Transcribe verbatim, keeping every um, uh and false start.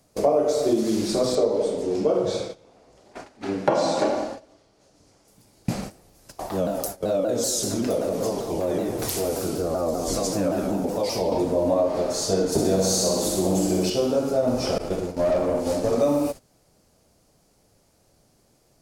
Parakstīja viņa Sasaules Blumbergs. Jā, es gribētu protokolā iepaklēt, ka sasnieguma pašvaldībām ārkārtas sēdes ir jāsasauc domas priekšsēdētājiem, šajā gadījumā Ēvaram Blumbergam.